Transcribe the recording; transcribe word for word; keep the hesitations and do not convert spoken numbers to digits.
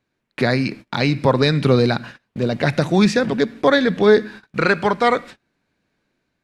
que hay ahí por dentro de la, de la casta judicial, porque por ahí le puede reportar